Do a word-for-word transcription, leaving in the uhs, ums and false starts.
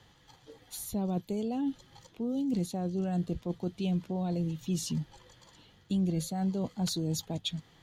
Sabatella pudo ingresar durante poco tiempo al edificio, ingresando a su despacho.